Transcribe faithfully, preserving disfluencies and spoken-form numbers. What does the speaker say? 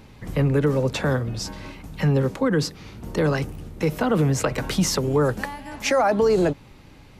in literal terms. And the reporters, they're like, they thought of him as like a piece of work. Sure, I believe in the